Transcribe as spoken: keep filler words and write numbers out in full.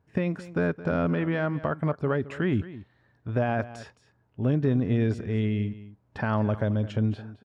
thinks that uh, maybe I'm barking up the right tree, that Linden is a town, like I mentioned